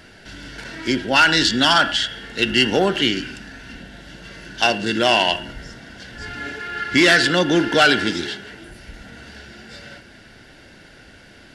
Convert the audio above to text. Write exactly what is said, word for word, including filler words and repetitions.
If one is not a devotee of the Lord, he has no good qualification.